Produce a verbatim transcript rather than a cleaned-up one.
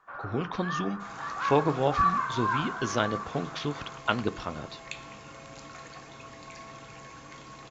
Alkoholkonsum vorgeworfen sowie seine Prunksucht angeprangert.